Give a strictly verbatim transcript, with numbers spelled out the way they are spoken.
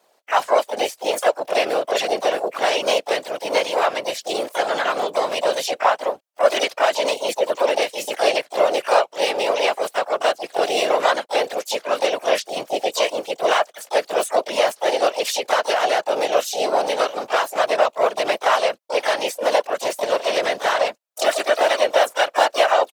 A fost distinsă cu premiul președintele Ucrainei pentru tinerii oameni de știință în anul două mii douăzeci și patru. Potrivit paginii Institutului de Fizică Electronică, premiul i-a fost acordat Victoriei Roman pentru ciclul de lucrări științifice intitulat Spectroscopia stărilor excitate ale atomelor și ionilor în plasma de vapor de metale, mecanismele proceselor elementare. Cercetătoarea din Transcarpatia a